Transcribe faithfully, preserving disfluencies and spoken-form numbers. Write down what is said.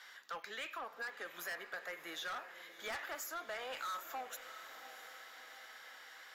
Donc, les contenants que vous avez peut-être déjà. Puis après ça, ben en fonction